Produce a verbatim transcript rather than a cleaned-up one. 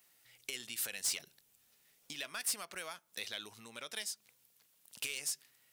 el diferencial. Y la máxima prueba es la luz número tres, que es